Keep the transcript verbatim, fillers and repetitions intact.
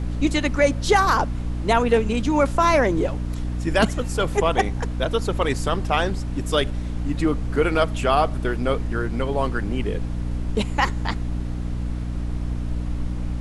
You did a great job. Now we don't need you. We're firing you. See, that's what's so funny. That's what's so funny. Sometimes it's like you do a good enough job that there's no, you're no longer needed.